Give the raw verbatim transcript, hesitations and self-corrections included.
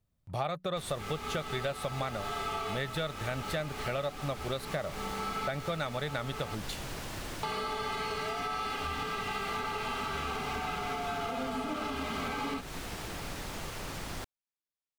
ଭାରତର ସର୍ବୋଚ୍ଚ କ୍ରୀଡ଼ା ସମ୍ମାନ ମେଜର ଧ୍ୟାନଚାନ୍ଦ ଖେଳରତ୍ନ ପୁରସ୍କାର ତାଙ୍କ ନାମରେ ନାମିତ ହୋଇଛି।